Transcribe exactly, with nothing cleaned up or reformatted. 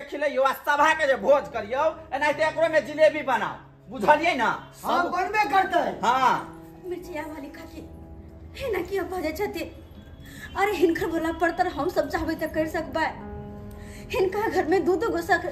खिलैयो आ सभा के जे भोज करियो एनाहिते एकरो में जिलेबी बनाओ बुझलियै ना सब बनबे करतै हां मिर्चिया वाली खाती हे ना कि भजे छथि अरे हिनकर भला पड़तर हम सब चाहबे त कर सकबे हिनका घर में दू दू गो